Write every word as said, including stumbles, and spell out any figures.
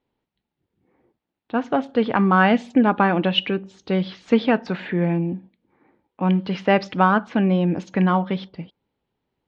Das, was dich am meisten dabei unterstützt, dich sicher zu fühlen und dich selbst wahrzunehmen, ist genau richtig.